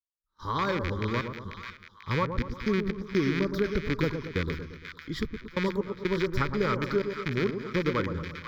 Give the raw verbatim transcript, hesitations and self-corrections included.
হায় ভগবান, আমার পরিবর্তে এইমাত্র একটা পোকা গেল। এসব আমাকে থাকলে আমি তো মন পারি না।